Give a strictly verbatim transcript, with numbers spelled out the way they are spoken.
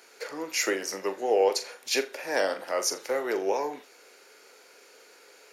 countries in the world, Japan has a very long